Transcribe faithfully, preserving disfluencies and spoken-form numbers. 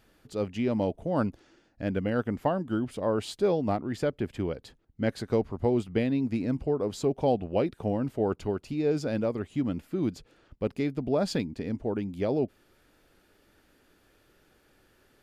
of G M O corn, and American farm groups are still not receptive to it. Mexico proposed banning the import of so-called white corn for tortillas and other human foods, but gave the blessing to importing yellow corn.